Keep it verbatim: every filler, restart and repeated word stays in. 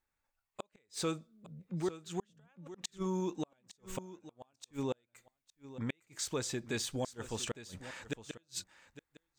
Okay, so we're, so we're, we're two lines. So far. I want to like make explicit this wonderful struggling. There's,